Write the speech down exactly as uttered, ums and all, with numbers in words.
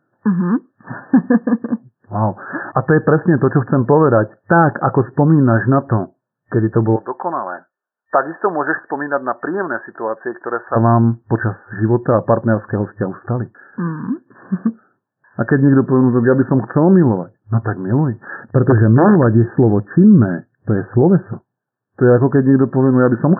Uh-huh. Wow. A to je presne to, čo chcem povedať. Tak, ako spomínaš na to, kedy to bolo dokonalé, takisto môžeš spomínať na príjemné situácie, ktoré sa vám počas života a partnerského vzťahu stali. Uh-huh. A keď niekto povie, že ja by som chcel milovať, no tak miluj. Pretože milovať je slovo činné, to je sloveso. To je ako keď niekto povie, no ja by som